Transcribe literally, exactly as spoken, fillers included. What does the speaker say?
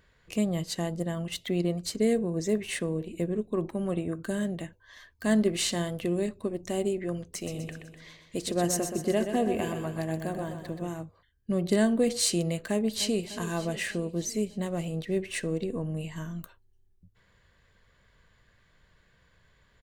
Kenya kyagira ngu kitwire nikireebuuza ebicoori ebirikuruga omuri Uganda kandi bishangirwe ko bitari by'omutindo ekibaasa kugira akabi aha magara g'abantu baabo. Noogira ngu eki kiine kabi ki aha bashuubuzi n'abahingi b'ebicoori omu ihanga?